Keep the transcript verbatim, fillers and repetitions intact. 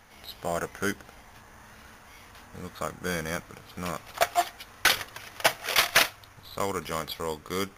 spider poop. It looks like burnout, but it's not. The solder joints are all good.